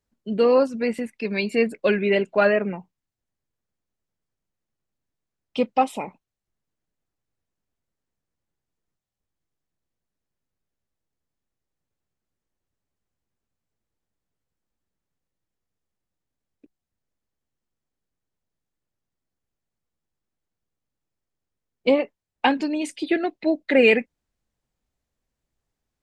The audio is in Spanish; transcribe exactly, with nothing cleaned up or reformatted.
Dos veces que me dices olvidé el cuaderno. ¿Qué pasa? Eh, Anthony, es que yo no puedo creer